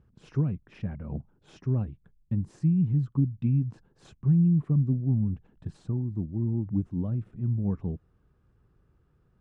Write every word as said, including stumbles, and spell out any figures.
Strike, shadow, strike, and see his good deeds springing from the wound to sow the world with life immortal.